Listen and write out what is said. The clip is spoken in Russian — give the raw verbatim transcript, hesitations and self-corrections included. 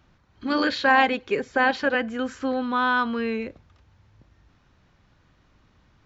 малышарики саша родился у мамы